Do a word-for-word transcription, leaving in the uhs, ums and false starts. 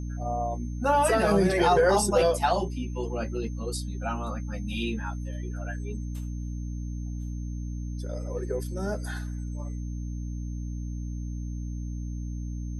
Um, no, I know. Like, I'll, I'll like tell people who are like really close to me, but I don't want like my name out there. You know what I mean? So I don't know where to go from that.